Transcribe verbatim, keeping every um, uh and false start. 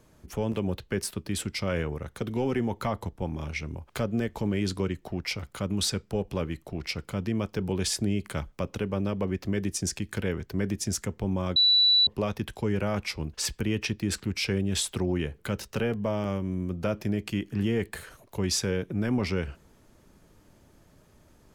fondom od petsto tisuća eura. Kad govorimo kako pomažemo, kad nekome izgori kuća, kad mu se poplavi kuća, kad imate bolesnika pa treba nabaviti medicinski krevet, medicinska pomagala, platiti koji račun, spriječiti isključenje struje, kad treba dati neki lijek koji se ne može